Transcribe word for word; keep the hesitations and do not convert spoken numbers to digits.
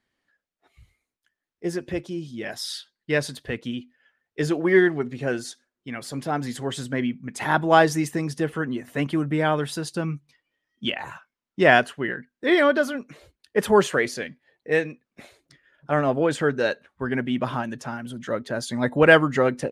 Is it picky? Yes. Yes, it's picky. Is it weird with because, you know, sometimes these horses maybe metabolize these things different and you think it would be out of their system? Yeah. Yeah, it's weird. You know, it doesn't, it's horse racing. And I don't know, I've always heard that we're going to be behind the times with drug testing. Like whatever drug te-